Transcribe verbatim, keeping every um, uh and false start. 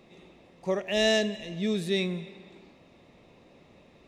Quran using